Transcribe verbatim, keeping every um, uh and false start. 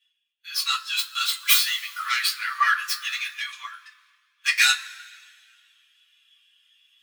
It's not just us receiving Christ in our heart, it's getting a new heart. That God